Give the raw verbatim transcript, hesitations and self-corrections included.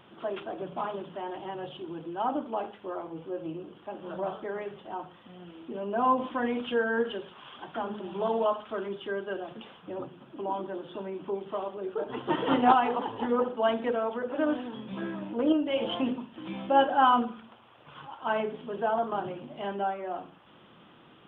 place I could find in Santa Ana. She would not have liked where I was living. It was kind of a rough area of town. You know, no furniture, just, I found some blow-up furniture that, I, you know, belonged in a swimming pool probably, but, you know, I threw a blanket over it, but it was lean days. But um, I was out of money, and I, uh,